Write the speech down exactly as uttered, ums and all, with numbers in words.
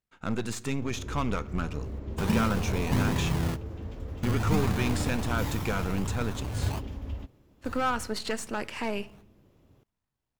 and the Distinguished Conduct Medal for gallantry in action. He recalled being sent out to gather intelligence. The grass was just like hay.